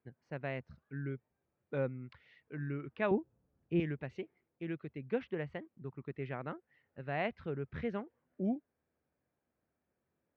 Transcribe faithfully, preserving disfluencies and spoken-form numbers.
ça va être le, hem, le chaos et le passé et le côté gauche de la scène, donc le côté jardin, va être le présent où